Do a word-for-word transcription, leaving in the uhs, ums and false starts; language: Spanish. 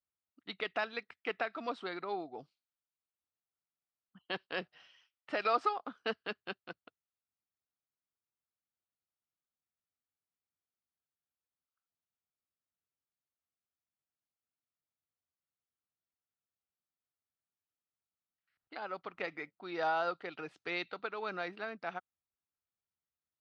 ¿Y qué tal le qué tal como suegro Hugo? ¿Celoso? Claro, porque hay que cuidado, que el respeto, pero bueno, ahí es la ventaja